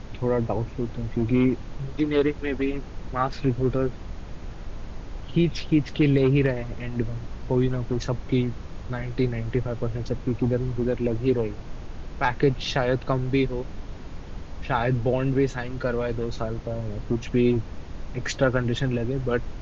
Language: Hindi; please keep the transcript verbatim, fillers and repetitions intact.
थोड़ा डाउटफुल था, क्योंकि इंजीनियरिंग में भी मास रिक्रूटर खींच खींच के ले ही रहे हैं एंड में, कोई ना कोई सबकी नाइंटी नाइंटी फाइव परसेंट सबकी किधर न किधर लग ही रही। पैकेज शायद कम भी हो, शायद बॉन्ड भी साइन करवाए दो साल का, कुछ भी एक्स्ट्रा कंडीशन लगे, बट